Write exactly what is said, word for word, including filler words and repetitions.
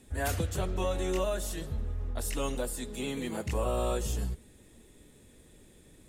Me, I go chop all the washing, as long as you give me my portion.